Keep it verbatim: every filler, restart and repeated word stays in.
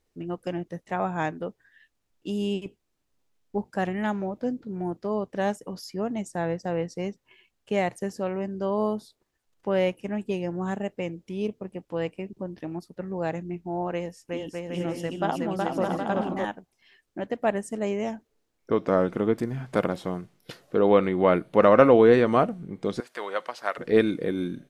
domingo que no estés trabajando y buscar en la moto, en tu moto, otras opciones, ¿sabes? A veces quedarse solo en dos puede que nos lleguemos a arrepentir porque puede que encontremos otros lugares mejores y, y no sepamos por dónde caminar. ¿No te parece la idea? Total, creo que tienes hasta razón. Pero bueno, igual, por ahora lo voy a llamar, entonces te voy a pasar el, el,